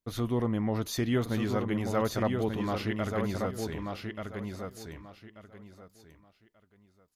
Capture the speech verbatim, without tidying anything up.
процедурами может серьезно дезорганизовать работу нашей организации.